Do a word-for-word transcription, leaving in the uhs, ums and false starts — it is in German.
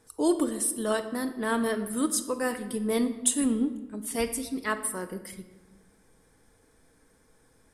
Oberstleutnant nahm er im Würzburger Regiment Thüngen am Pfälzischen Erbfolgekrieg.